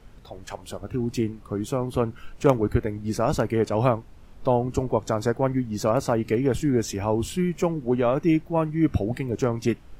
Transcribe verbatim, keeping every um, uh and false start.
同尋常嘅挑戰，佢相信將會決定二十一世紀嘅走向。當中國撰寫關於二十一世紀嘅書嘅時候，書中會有一啲關於普京嘅章節。